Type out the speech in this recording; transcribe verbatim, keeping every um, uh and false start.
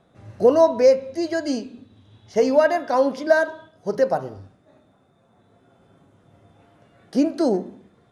কোনো ব্যক্তি যদি সেই ওয়ার্ডের কাউন্সিলর হতে পারেন, কিন্তু